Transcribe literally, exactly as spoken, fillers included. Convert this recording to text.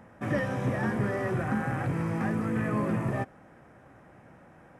Sebastián.